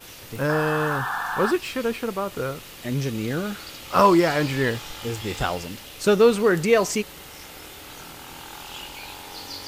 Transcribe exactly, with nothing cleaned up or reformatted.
Uh, was it shit? I should have bought that. Engineer? Oh, yeah, Engineer. Is the thousand. So those were D L C